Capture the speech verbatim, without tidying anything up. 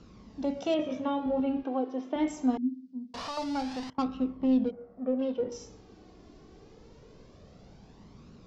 The case is now moving towards assessment of how much the court should pay the damages.